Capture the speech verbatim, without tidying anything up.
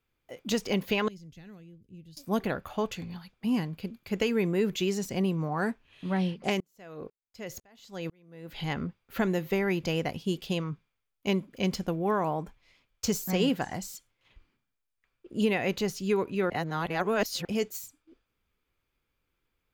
just in families in general, you, you just look at our culture and you're like, man, could, could they remove Jesus anymore? Right. And so to especially remove him from the very day that he came in, into the world to save right. us, you know, it just, you, you're, it's,